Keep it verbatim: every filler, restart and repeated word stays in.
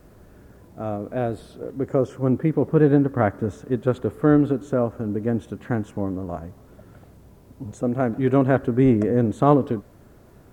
Uh, as because when people put it into practice, it just affirms itself and begins to transform the life. And sometimes you don't have to be in solitude.